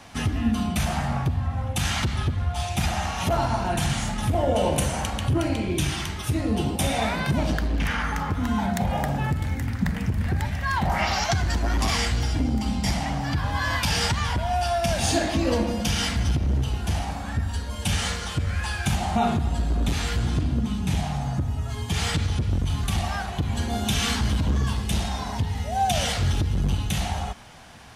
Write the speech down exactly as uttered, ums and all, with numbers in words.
Five, four, three, two, and one. Shaquille. Huh.